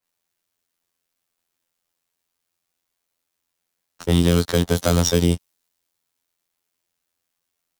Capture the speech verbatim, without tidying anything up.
Videoscape está la serie.